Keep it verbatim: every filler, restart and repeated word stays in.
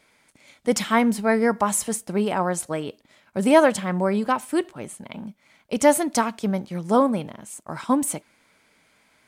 The times where your bus was three hours late, or the other time where you got food poisoning. It doesn't document your loneliness or homesickness.